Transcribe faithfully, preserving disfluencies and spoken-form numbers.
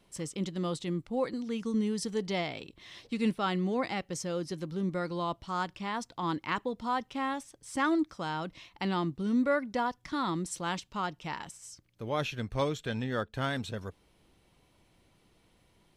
Says into the most important legal news of the day. You can find more episodes of the Bloomberg Law Podcast on Apple Podcasts, SoundCloud, and on Bloomberg dot com slash podcasts. The Washington Post and New York Times have reported